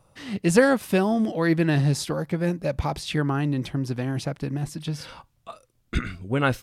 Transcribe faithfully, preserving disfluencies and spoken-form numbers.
Is there a film or even a historic event that pops to your mind in terms of intercepted messages? Uh, when I